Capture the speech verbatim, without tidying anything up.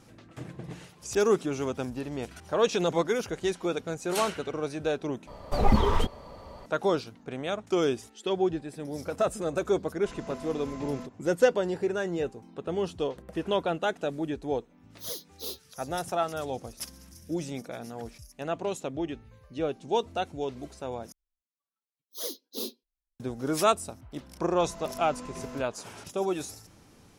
Все руки уже в этом дерьме. Короче, на покрышках есть какой-то консервант, который разъедает руки. Такой же пример. То есть, что будет, если мы будем кататься на такой покрышке по твердому грунту? Зацепа ни хрена нету, потому что пятно контакта будет вот. Одна сраная лопасть. Узенькая она очень. И она просто будет делать вот так вот, буксовать. Вгрызаться и просто адски цепляться. Что будет